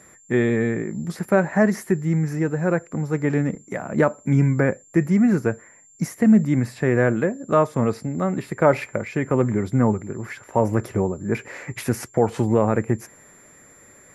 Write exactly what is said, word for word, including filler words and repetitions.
Ee, bu sefer her istediğimizi ya da her aklımıza geleni ya yapmayayım be dediğimizde istemediğimiz şeylerle daha sonrasından işte karşı karşıya kalabiliyoruz. Ne olabilir? Bu işte fazla kilo olabilir. İşte sporsuzluğa, hareket